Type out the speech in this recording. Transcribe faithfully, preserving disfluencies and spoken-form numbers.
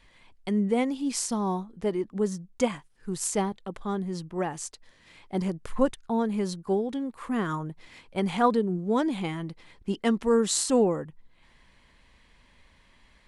And then he saw that it was Death who sat upon his breast, and had put on his golden crown, and held in one hand the emperor's sword.